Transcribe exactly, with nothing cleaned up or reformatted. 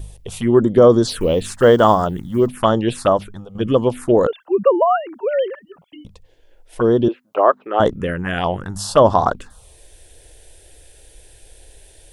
If you were to go this way, straight on, you would find yourself in the middle of a forest with the lion glaring at your feet, for it is dark night there now, and so hot.